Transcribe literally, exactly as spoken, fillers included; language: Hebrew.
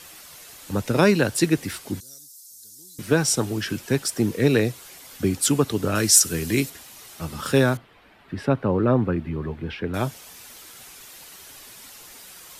המטרה היא להציג את תפקודם והסמוי של טקסטים אלה בעיצוב התודעה הישראלית, ערכיה, תפיסת העולם והאידיאולוגיה שלה,